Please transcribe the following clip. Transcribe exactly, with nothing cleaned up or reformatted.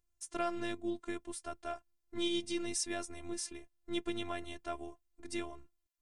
Странная гулкая пустота, ни единой связной мысли, ни понимания того, где он.